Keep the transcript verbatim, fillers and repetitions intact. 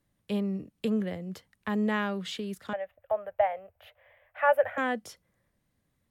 in England, and now she's kind of on the bench, hasn't had